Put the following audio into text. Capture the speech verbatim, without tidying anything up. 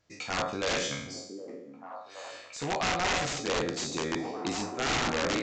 calculations. So what I'd like us to be able to do is very, very